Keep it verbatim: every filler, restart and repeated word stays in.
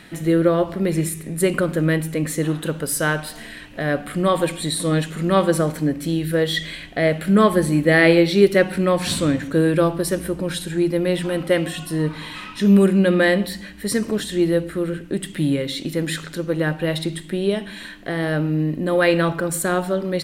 da Europa, mas esse desencantamento tem que ser ultrapassado uh, por novas posições, por novas alternativas, uh, por novas ideias e até por novos sonhos, porque a Europa sempre foi construída, mesmo em tempos de desmoronamento, foi sempre construída por utopias e temos que trabalhar para esta utopia. Um, não é inalcançável, mas